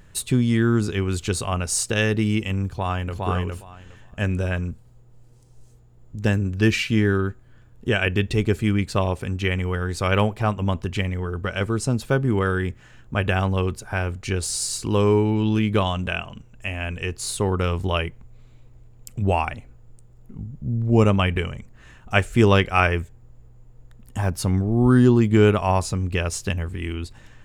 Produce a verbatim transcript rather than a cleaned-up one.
two years, it was just on a steady incline of growth. And then, then this year, yeah, I did take a few weeks off in January, so I don't count the month of January. But ever since February, my downloads have just slowly gone down. And it's sort of like, why? What am I doing? I feel like I've had some really good, awesome guest interviews.